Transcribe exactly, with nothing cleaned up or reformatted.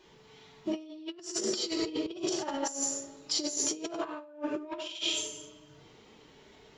They used to beat us, to steal our brushes.